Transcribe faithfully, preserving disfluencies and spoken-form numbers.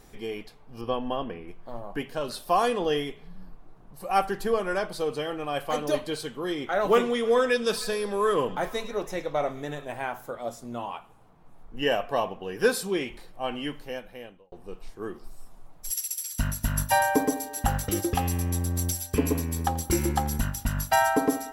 investigate The Mummy. Uh-huh. Because finally, after two hundred episodes, Aaron and I finally I disagree I don't when think, we weren't in the same room. I think it'll take about a minute and a half for us not. Yeah, probably. This week on You Can't Handle the Truth.